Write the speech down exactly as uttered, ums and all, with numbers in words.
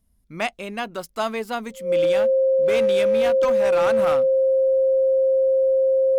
ਮੈਂ ਇਨ੍ਹਾਂ ਦਸਤਾਵੇਜ਼ਾਂ ਵਿੱਚ ਮਿਲੀਆਂ ਬੇਨਿਯਮੀਆਂ ਤੋਂ ਹੈਰਾਨ ਹਾਂ।